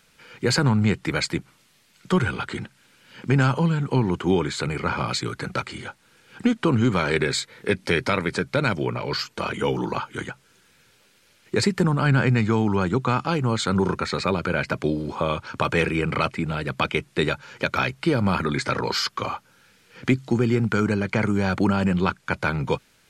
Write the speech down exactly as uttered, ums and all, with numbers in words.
Ja sanon miettivästi, todellakin, minä olen ollut huolissani raha-asioiden takia. Nyt on hyvä edes, ettei tarvitse tänä vuonna ostaa joululahjoja. Ja sitten on aina ennen joulua joka ainoassa nurkassa salaperäistä puuhaa, paperien ratinaa ja paketteja ja kaikkea mahdollista roskaa. Pikkuveljen pöydällä käryää punainen lakkatanko,